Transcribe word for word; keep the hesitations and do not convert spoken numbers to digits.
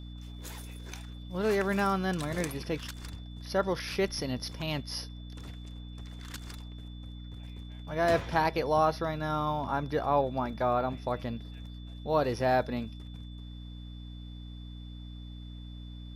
Literally every now and then my internet just takes several shits in its pants. Like I have packet loss right now. I'm d oh my god, I'm fucking... What is happening?